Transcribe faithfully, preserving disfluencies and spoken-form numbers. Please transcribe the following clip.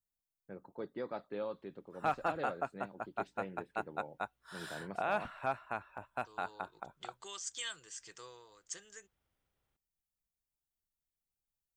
なんかここ行ってよかったよっていうところがもしあればですね、お聞きしたいんですけども、何かありますか？と僕旅行好きなんですけど、全然